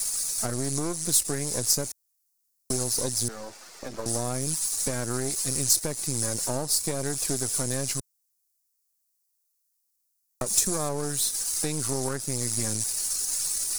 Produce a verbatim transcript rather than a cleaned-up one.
I removed the spring and set the wheels at zero, and the line, battery, and inspecting men all scattered through the financial. About two hours, things were working again.